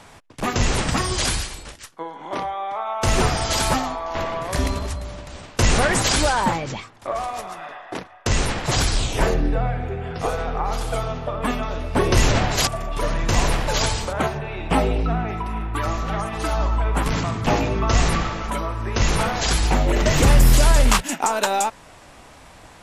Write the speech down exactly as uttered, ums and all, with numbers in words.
First blood. Yes, I, I,